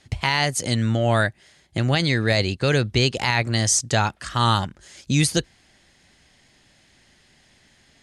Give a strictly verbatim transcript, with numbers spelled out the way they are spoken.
pads, and more. And when you're ready, go to big agnes dot com. Use the